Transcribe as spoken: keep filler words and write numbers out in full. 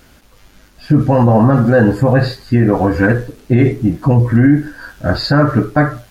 Cependant Madeleine Forestier le rejette et ils concluent un simple pacte